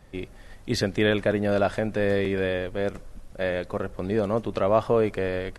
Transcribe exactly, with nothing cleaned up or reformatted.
y, y sentir el cariño de la gente y de ver eh, correspondido, ¿no?, tu trabajo y que,